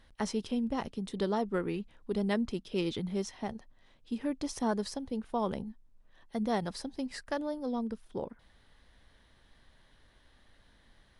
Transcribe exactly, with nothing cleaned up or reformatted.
As he came back into the library with an empty cage in his hand, he heard the sound of something falling, and then of something scuttling along the floor.